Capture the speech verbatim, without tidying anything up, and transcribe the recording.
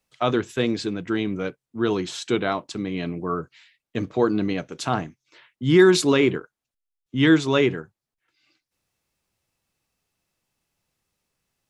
other things in the dream that really stood out to me and were important to me at the time. Years later, years later,